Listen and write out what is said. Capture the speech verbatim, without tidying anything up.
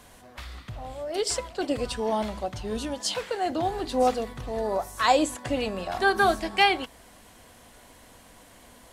어, 일식도 되게 좋아하는 것 같아요. 요즘에 최근에 너무 좋아졌고 아이스크림이요. 저도 닭갈비.